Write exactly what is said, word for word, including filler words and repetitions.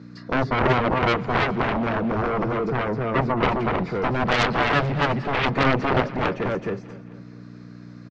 Also, we have a five line there in the hotel. Is on the purchase. And then, as you can, it's going to be purchased.